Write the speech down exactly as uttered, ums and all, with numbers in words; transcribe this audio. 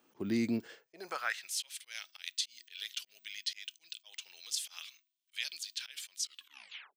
Kollegen in den Bereichen Software, I T, Elektromobilität und autonomes Fahren. Werden Sie Teil von Zögern?